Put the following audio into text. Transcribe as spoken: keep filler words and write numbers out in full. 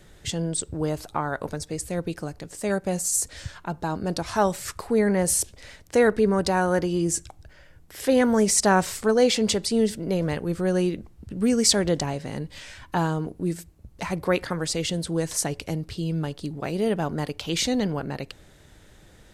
with our Open Space Therapy Collective therapists about mental health, queerness, therapy modalities, family stuff, relationships, you name it. We've really, really started to dive in. Um, we've had great conversations with Psych N P Mikey Whited about medication and what medication